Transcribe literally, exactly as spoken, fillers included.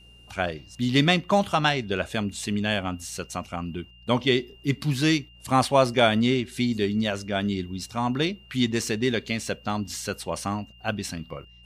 treize. Puis il est même contremaître de la ferme du Séminaire en dix-sept cent trente-deux. Donc il a épousé Françoise Gagné, fille de Ignace Gagné et Louise Tremblay, puis il est décédé le quinze septembre dix-sept cent soixante à Baie-Saint-Paul.